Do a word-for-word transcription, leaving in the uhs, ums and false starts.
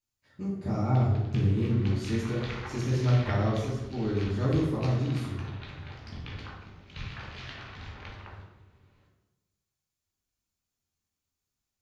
Um carro, prêmio, cesta cesta de Natal, essas coisas. Já ouviu falar disso?